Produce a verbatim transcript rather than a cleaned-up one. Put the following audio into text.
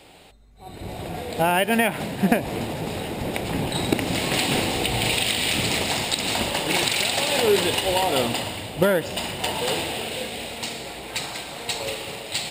I don't know. Or is it full auto? Burst.